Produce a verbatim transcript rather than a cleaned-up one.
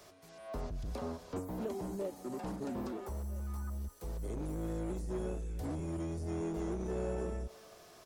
Anywhere is there, here is there.